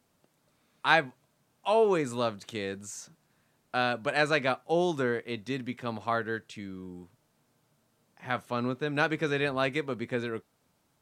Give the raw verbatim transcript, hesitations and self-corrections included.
I've always loved kids, uh, but as I got older, it did become harder to have fun with them. Not because I didn't like it, but because it